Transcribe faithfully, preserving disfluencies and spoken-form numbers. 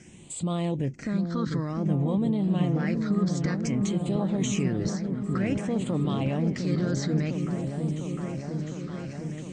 Smile but thankful for all the women in my life who've stepped in to fill her shoes. Grateful for my own kiddos who make